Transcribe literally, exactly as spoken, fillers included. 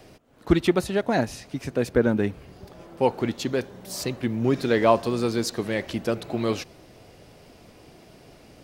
Curitiba você já conhece, o que, que você está esperando aí? Pô, Curitiba é sempre muito legal, todas as vezes que eu venho aqui, tanto com meus